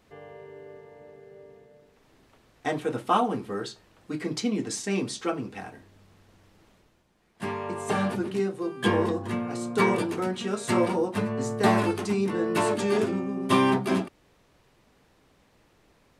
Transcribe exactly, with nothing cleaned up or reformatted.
And for the following verse, we continue the same strumming pattern. It's unforgivable, I stole and burnt your soul. Is that what demons do?